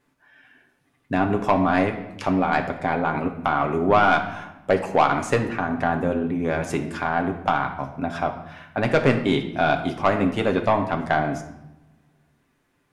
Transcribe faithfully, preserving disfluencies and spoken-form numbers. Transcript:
น้ำหรือพอไม้ทำลายปะการังหรือเปล่าหรือว่าไปขวางเส้นทางการเดินเรือสินค้าหรือเปล่านะครับอันนี้ก็เป็นอีกอีก point หนึ่งที่เราจะต้องทำการ